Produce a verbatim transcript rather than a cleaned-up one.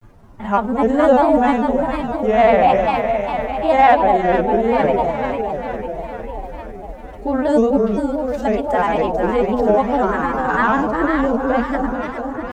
ทำให้เรื่องแม่แย่แย่ไปเลยกูลืมกูลืมสนิทใจกูเลยโทรหา